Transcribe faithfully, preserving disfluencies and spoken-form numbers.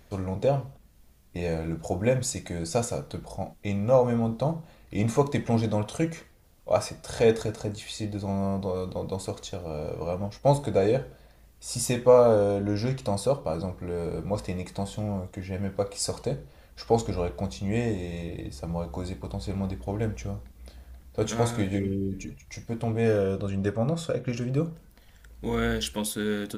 sur le long terme. Et euh, le problème, c'est que ça, ça te prend énormément de temps. Et une fois que tu es plongé dans le truc, ah, c'est très très très difficile de t'en- d'en d'en- d'en sortir euh, vraiment. Je pense que d'ailleurs, si c'est pas euh, le jeu qui t'en sort, par exemple, euh, moi c'était une extension euh, que j'aimais pas qui sortait, je pense que j'aurais continué et ça m'aurait causé potentiellement des problèmes, tu vois. Toi, tu penses que Ouais, tu, tu- tu peux tomber euh, dans une dépendance avec les jeux vidéo? ouais, je pense euh,